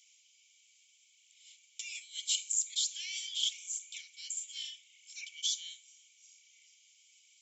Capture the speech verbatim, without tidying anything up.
очень смешная, жизнь опасна, хорошая.